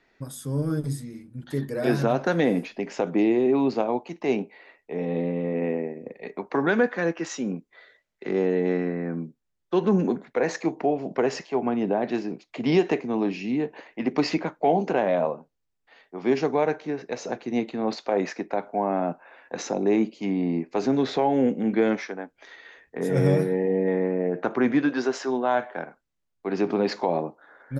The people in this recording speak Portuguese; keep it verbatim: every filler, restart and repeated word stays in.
Informações e integrar, né? Exatamente, tem que saber usar o que tem. É, O problema, cara, é que assim, é, todo mu- parece que o povo, parece que a humanidade às vezes, cria tecnologia e depois fica contra ela. Eu vejo agora que essa, que nem aqui no nosso país, que está com a, essa lei que, fazendo só um, um gancho, né? Aham. É, tá proibido de usar celular, cara. Por exemplo, na escola.